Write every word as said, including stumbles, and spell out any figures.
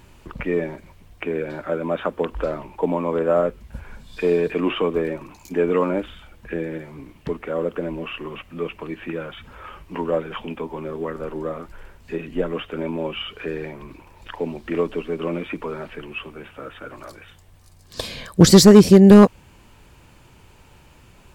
que, que además aporta como novedad eh, el uso de, de drones, eh, porque ahora tenemos los dos policías rurales junto con el guarda rural, eh, ya los tenemos eh, como pilotos de drones y pueden hacer uso de estas aeronaves. Usted está diciendo